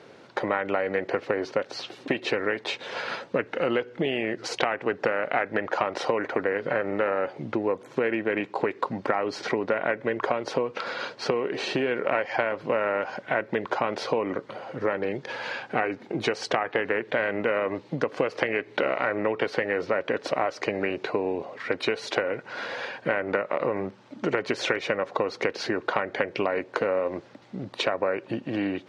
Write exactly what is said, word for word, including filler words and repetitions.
command line interface that's feature rich. But uh, let me start with the admin console today and uh, do a very, very quick browse through the admin console. So here I have uh, admin console running. I just started it, and um, the first thing it, uh, I'm noticing is that it's asking me to register. And uh, um, the registration, of course, gets you content like um, Java E E